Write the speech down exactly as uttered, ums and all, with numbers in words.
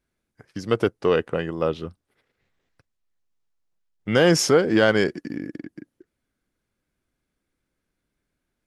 Hizmet etti o ekran yıllarca. Neyse yani